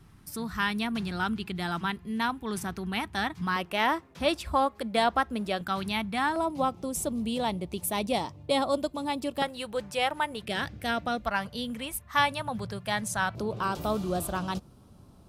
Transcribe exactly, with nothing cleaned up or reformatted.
hanya menyelam di kedalaman enam puluh satu meter, maka Hedgehog dapat menjangkaunya dalam waktu sembilan detik saja. Dan untuk menghancurkan U-boat Jerman nih kak, kapal perang Inggris hanya membutuhkan satu atau dua serangan